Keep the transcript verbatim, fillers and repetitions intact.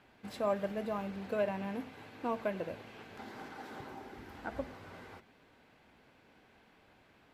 ഷോൾഡറിൻ്റെ ജോയിൻറ്റിലേക്ക് വരാനാണ് നോക്കേണ്ടത്. അപ്പോൾ